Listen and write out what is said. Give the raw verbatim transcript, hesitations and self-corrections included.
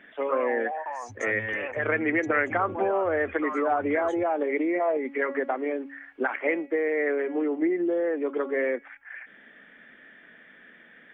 Eso es, eh, es rendimiento en el campo, es felicidad diaria, alegría, y creo que también la gente muy humilde, yo creo que